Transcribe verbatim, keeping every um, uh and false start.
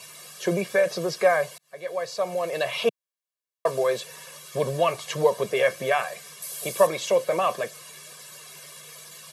To be fair to this guy, I get why someone in a hate boys would want to work with the F B I. He probably sought them out like